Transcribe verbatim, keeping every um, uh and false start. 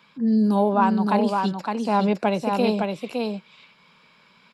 No va, no No va, no califica. O sea, me califica. O parece sea, me que parece que